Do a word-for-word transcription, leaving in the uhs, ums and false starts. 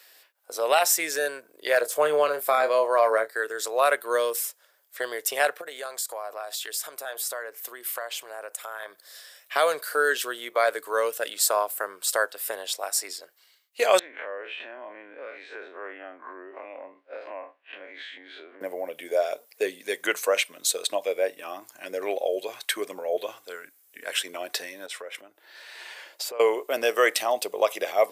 So last season, you had a twenty-one and five overall record. There's a lot of growth from your team. You had a pretty young squad last year. Sometimes started three freshmen at a time. How encouraged were you by the growth that you saw from start to finish last season? Yeah, I was encouraged. You know, I mean, like you said, it's a very young group. I don't, that's not an excuse. We never want to do that. They, they're good freshmen, so it's not they're that young. And they're a little older. Two of them are older. They're actually nineteen as freshmen. So, and they're very talented. We're lucky to have them.